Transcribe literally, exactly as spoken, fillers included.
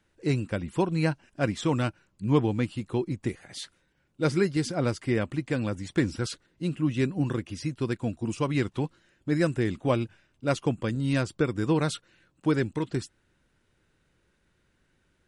en California, Arizona, Nuevo México y Texas. Las leyes a las que aplican las dispensas incluyen un requisito de concurso abierto, mediante el cual las compañías perdedoras pueden protestar